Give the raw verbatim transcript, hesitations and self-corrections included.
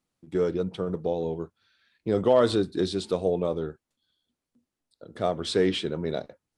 good. He doesn't turn the ball over. You know, Garza is, is just a whole nother conversation. I mean, I,